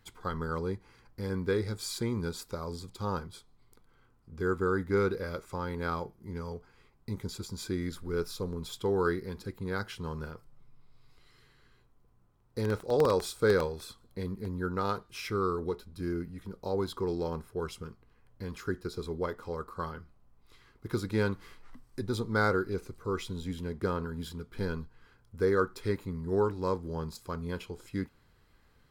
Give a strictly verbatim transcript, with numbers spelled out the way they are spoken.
primarily, and they have seen this thousands of times. They're very good at finding out, you know, inconsistencies with someone's story and taking action on that. And if all else fails and, and you're not sure what to do, you can always go to law enforcement and treat this as a white-collar crime. Because again, it doesn't matter if the person is using a gun or using a pen. They are taking your loved one's financial future.